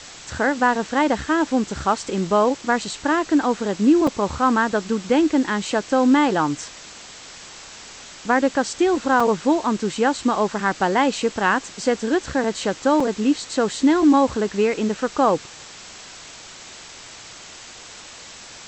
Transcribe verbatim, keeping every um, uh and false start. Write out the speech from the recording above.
waren vrijdagavond te gast in Bo, waar ze spraken over het nieuwe programma dat doet denken aan Château Meiland. Waar de kasteelvrouwen vol enthousiasme over haar paleisje praat, zet Rutger het château het liefst zo snel mogelijk weer in de verkoop.